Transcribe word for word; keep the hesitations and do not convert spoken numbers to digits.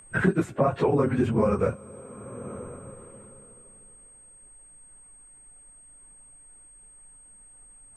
Ispatı olabilir bu arada.